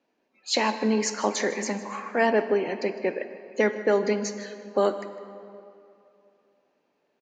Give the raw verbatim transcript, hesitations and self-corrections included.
Japanese culture is incredibly addictive. Their buildings, book